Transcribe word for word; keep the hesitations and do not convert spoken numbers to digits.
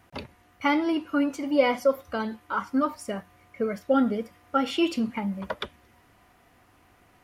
Penley pointed the airsoft gun at an officer, who responded by shooting Penley.